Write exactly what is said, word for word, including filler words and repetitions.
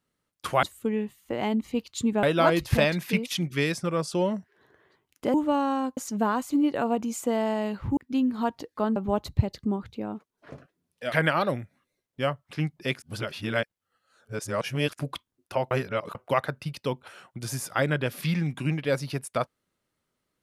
Twi- viel Fanfiction über Twilight Fanfiction gewesen oder so? Das war, das weiß ich nicht, aber diese Hook-Ding hat ganz Wattpad gemacht, ja. ja. Keine Ahnung. Ja, klingt extra. Das ist ja auch schwer. TikTok, ich habe gar kein TikTok und das ist einer der vielen Gründe, der sich jetzt da